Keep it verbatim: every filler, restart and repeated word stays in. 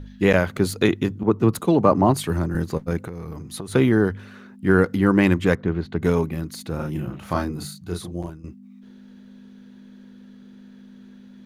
Yeah, 'cause it it what what's cool about Monster Hunter is like, um, so say your your your main objective is to go against, uh, you know, to find this this one